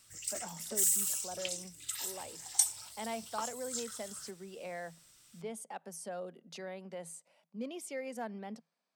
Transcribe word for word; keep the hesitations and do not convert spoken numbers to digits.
but also decluttering life. And I thought it really made sense to re-air this episode during this mini-series on mental